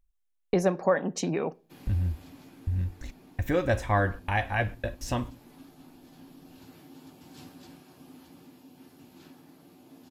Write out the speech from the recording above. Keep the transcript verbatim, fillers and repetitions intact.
is important to you. Mm-hmm. Mm-hmm. I feel like that's hard. I, I some